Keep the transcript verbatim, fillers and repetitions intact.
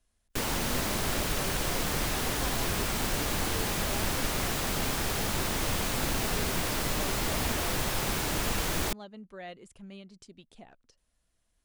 Unleavened bread is commanded to be kept.